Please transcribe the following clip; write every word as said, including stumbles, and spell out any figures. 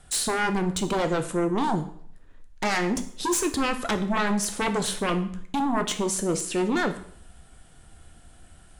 saw them together for a while, and he set off at once for the swamp in which his sister lived.